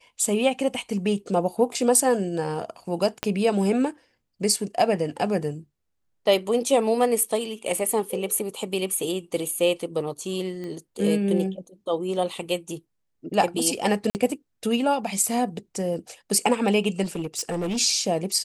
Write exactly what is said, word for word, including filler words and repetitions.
سريع كده تحت البيت، ما بخرجش مثلا آه، خروجات كبيرة مهمة بسود ابدا ابدا. طيب وانتي عموما ستايلك اساسا في اللبس بتحبي لبس ايه؟ الدريسات، البناطيل، امم التونيكات الطويله، الحاجات دي لا بتحبي بصي، ايه؟ انا التونيكات الطويله بحسها بت بصي انا عمليه جدا في اللبس، انا ماليش لبس